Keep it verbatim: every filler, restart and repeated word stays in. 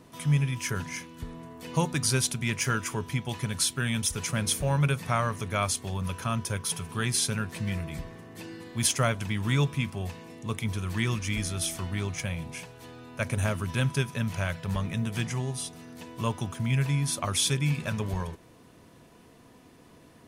Community Church. Hope exists to be a church where people can experience the transformative power of the gospel in the context of grace-centered community. We strive to be real people looking to the real Jesus for real change that can have redemptive impact among individuals, local communities, our city, and the world.